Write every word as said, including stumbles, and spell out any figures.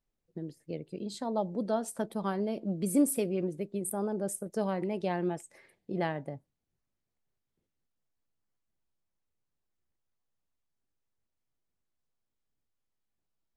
etmemiz gerekiyor. İnşallah bu da statü haline, bizim seviyemizdeki insanların da statü haline gelmez ileride.